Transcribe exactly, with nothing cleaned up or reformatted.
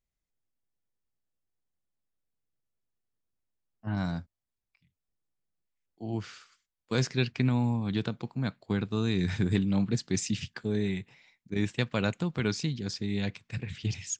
Ah, uf, ¿puedes creer que no? Yo tampoco me acuerdo de, del nombre específico de, de este aparato, pero sí, yo sé a qué te refieres.